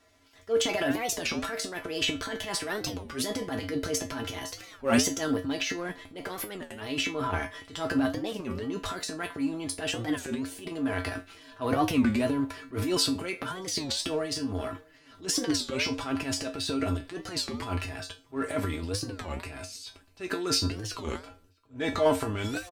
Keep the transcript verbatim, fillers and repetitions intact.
Go check out our very special Parks and Recreation Podcast Roundtable presented by The Good Place to Podcast, where I sit down with Mike Shore, Nick Offerman, and Aisha Mohar to talk about the making of the new Parks and Rec reunion special benefiting Feeding America, how it all came together, reveal some great behind-the-scenes stories, and more. Listen to the special podcast episode on The Good Place for Podcast, wherever you listen to podcasts. Take a listen to this clip. Nick Offerman